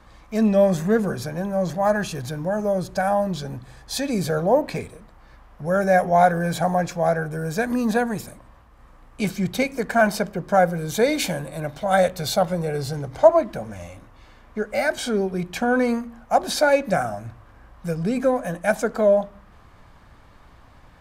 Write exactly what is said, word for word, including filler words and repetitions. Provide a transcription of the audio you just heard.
in those rivers and in those watersheds and where those towns and cities are located, where that water is, how much water there is. That means everything. If you take the concept of privatization and apply it to something that is in the public domain, you're absolutely turning upside down the legal and ethical